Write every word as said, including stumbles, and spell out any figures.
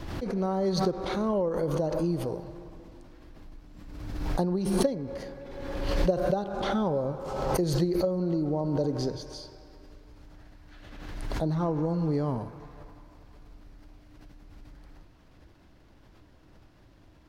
recognize the power of that evil, and we think that that power is the only one that exists, and how wrong we are.